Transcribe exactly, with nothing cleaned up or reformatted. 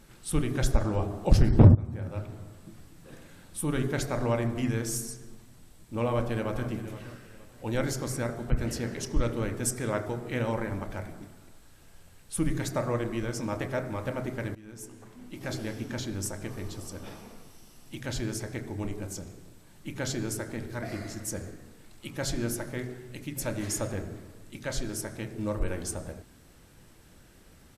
Zure ikastarloa oso importantea da. Zure ikastarloaren bidez, nola bat ere batetik, oinarrizko zehar kompetentziak eskuratu daitezkelako era horrean bakarrik. Zure ikastarloaren bidez, matematikaren bidez, ikasleak ikasi dezake pentsatzen, ikasi dezake komunikatzen, ikasi dezake elkarrekin bizitzen, ikasi dezake ekintzaile izaten, ikasi dezake norbera izaten.